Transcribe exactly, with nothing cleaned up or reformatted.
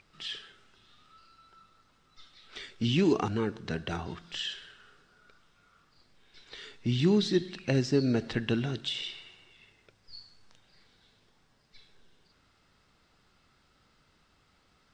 You are not the doubt. Use it as a methodology.